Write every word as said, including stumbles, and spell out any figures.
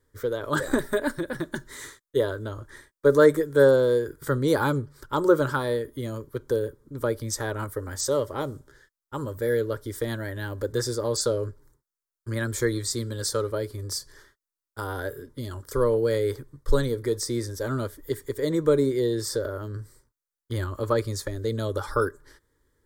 for that one. Yeah, no. But like the for me, I'm I'm living high, you know, with the Vikings hat on for myself. I'm I'm a very lucky fan right now, but this is also, I mean, I'm sure you've seen Minnesota Vikings uh, you know, throw away plenty of good seasons. I don't know if if, if anybody is um, you know, a Vikings fan, they know the hurt